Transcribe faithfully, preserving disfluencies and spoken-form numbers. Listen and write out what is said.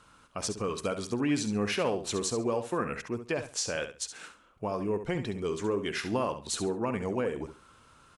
I suppose that is the reason your shelves are so well furnished with death's heads, while you're painting those roguish loves who are running away with